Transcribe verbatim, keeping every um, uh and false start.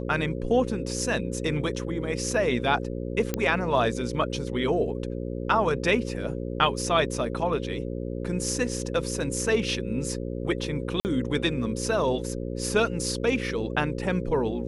an important sense in which we may say that, if we analyze as much as we ought, our data, outside psychology, consist of sensations which include within themselves certain spatial and temporal